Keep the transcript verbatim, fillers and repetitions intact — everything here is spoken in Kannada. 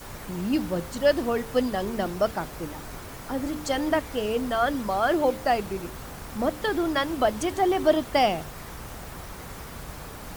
ಈ ವಜ್ರದ ಹೊಳಪನ್ನು ನಂಗೆ ನಂಬಕ್ಕಾಗ್ತಿಲ್ಲ. ಅದ್ರ ಚಂದಕ್ಕೆ ನಾನು ಮಾರು ಹೋಗ್ತಾ ಇದ್ದೀನಿ, ಮತ್ತದು ನನ್ನ ಬಜೆಟಲ್ಲೇ ಬರುತ್ತೆ.